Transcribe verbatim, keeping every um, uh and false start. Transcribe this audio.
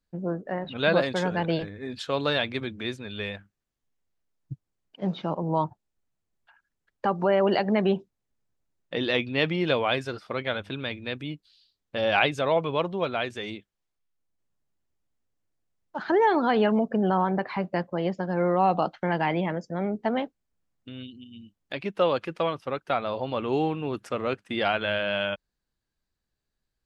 لا اشوفه لا، ان واتفرج شاء عليه. ان شاء الله يعجبك باذن الله. ان شاء الله. طب و- والاجنبي؟ الاجنبي لو عايزه تتفرجي على فيلم اجنبي، آه، عايزه رعب برضو ولا عايزه ايه؟ خلينا نغير، ممكن لو عندك حاجة كويسة غير الرعب اتفرج عليها مثلا، تمام. م- م- اكيد طبعا، اكيد طبعا اتفرجت على هوم الون، واتفرجتي على